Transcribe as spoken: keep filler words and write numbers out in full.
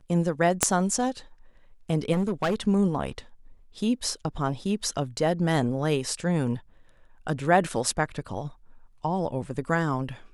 In the red sunset, and in the white moonlight, heaps upon heaps of dead men lay strewn, a dreadful spectacle, all over the ground.